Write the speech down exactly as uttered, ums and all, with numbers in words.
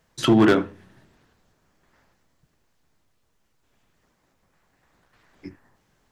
Mistura.